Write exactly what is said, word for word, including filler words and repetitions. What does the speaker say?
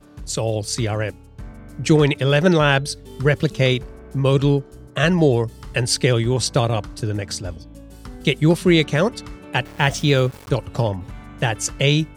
Sol C R M. Join eleven Labs, Replicate, Modal, and more, and scale your startup to the next level. Get your free account at attio dot com. That's A